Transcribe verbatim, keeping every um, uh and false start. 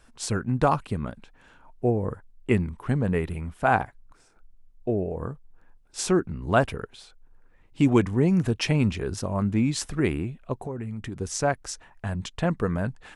certain document, or incriminating facts, or certain letters. He would ring the changes on these three according to the sex and temperament